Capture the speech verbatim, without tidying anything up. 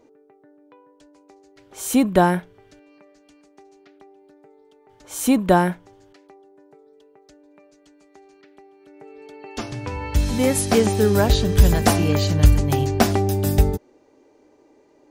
Седа. Седа. This is the Russian pronunciation of the name.